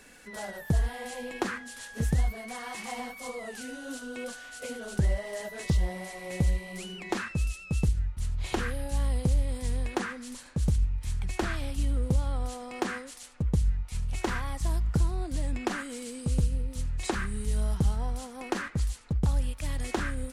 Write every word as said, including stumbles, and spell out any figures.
But a thing, this loving I have for you, it'll never change. Here I am, and there you are. Your eyes are calling me to your heart. All you gotta do